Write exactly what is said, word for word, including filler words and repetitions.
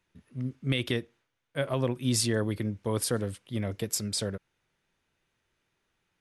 make it a little easier, we can both sort of, you know, get some sort of